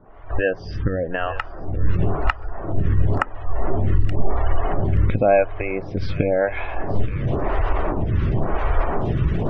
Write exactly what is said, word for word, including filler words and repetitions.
this right now. Because I have base to spare.